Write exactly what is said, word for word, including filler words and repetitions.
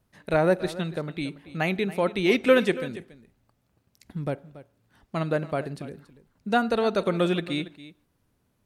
Radhakrishnan committee nineteen forty ఎయిట్లోనే చెప్పింది, but మనం దాన్ని పాటించలేదు. దాని తర్వాత కొన్ని రోజులకి